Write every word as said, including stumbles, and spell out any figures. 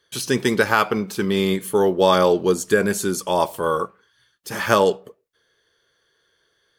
interesting thing to happen to me for a while was Dennis's offer to help